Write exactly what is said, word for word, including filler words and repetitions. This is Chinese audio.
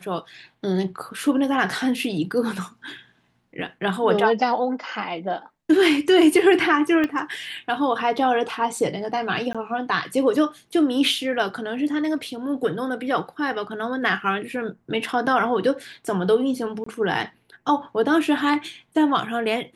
说，嗯，说不定咱俩看的是一个呢。然然后我照有个叫翁凯的，对对，就是他，就是他。然后我还照着他写那个代码一行行打，结果就就迷失了。可能是他那个屏幕滚动的比较快吧，可能我哪行就是没抄到，然后我就怎么都运行不出来。哦，我当时还在网上连